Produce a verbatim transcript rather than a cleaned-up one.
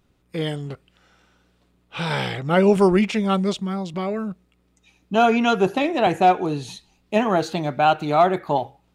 And am I overreaching on this, Miles Bauer? No, you know, the thing that I thought was interesting about the article